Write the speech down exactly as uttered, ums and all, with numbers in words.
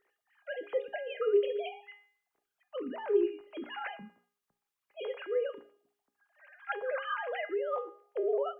It's real. It's real.